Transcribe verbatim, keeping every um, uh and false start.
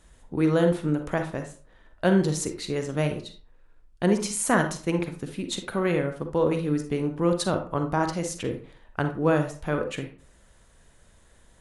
We learn from the preface, under six years of age, and it is sad to think of the future career of a boy who is being brought up on bad history and worse poetry.